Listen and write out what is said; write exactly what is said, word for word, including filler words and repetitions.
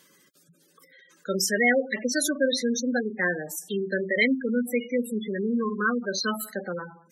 Com sabeu, aquestes operacions són delicades i intentarem que no afecti el funcionament normal de Softcatalà.